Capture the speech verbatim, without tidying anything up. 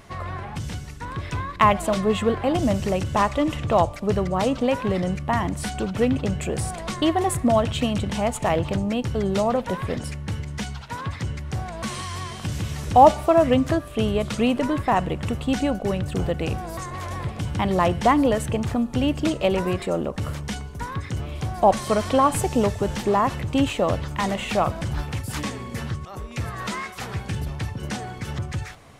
Add some visual element like patterned top with a wide leg linen pants to bring interest. Even a small change in hairstyle can make a lot of difference. Opt for a wrinkle-free yet breathable fabric to keep you going through the day. And light danglers can completely elevate your look. Opt for a classic look with black t-shirt and a shrug.